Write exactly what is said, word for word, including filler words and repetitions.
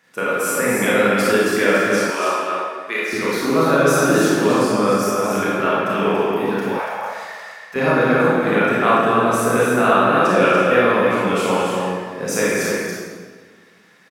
För att stänga den muslimska skolan, vetenskapsskolan eller civilskolan som hade ett antal år i Göteborg. Det hade med kopplingar till allt det man ställde att göra, även om personer som säkerhetsfritt.